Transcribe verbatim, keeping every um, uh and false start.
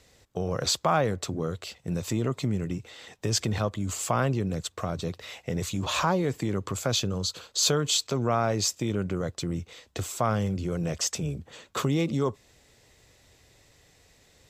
or aspire to work in the theater community, this can help you find your next project. And if you hire theater professionals, search the Rise Theater Directory to find your next team. Create your